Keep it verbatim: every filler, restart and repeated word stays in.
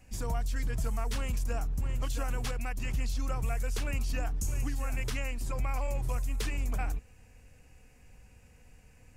So I treat her to my wing stop. I'm trying to whip my dick and shoot off like a slingshot. We run the game, so my whole fucking team hot.